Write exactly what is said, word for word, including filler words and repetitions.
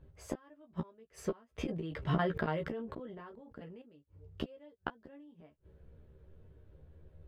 सार्वभौमिक स्वास्थ्य देखभाल कार्यक्रम को लागू करने में केरल अग्रणी है।